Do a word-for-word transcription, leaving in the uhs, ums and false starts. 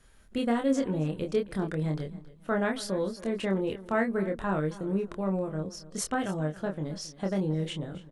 Be that as it may, it did comprehend it, for in our souls there germinate far greater powers than we poor mortals, despite all our cleverness, have any notion of.